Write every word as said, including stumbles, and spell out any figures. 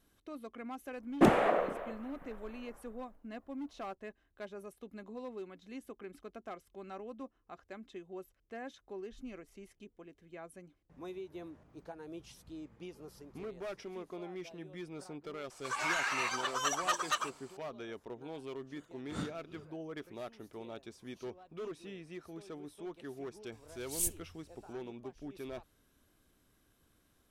Хто, зокрема, серед місцевої спільноти воліє цього не помічати, каже заступник голови Меджлісу кримсько-татарського народу Ахтем Чийгоз, теж колишній російський політв'язень. Ми бачимо економічні бізнес-інтереси. Як можна реагувати, що ФІФА дає прогноз заробітку мільярдів доларів на чемпіонаті світу. До Росії з'їхалися високі гості. Це вони пішли з поклоном до Путіна.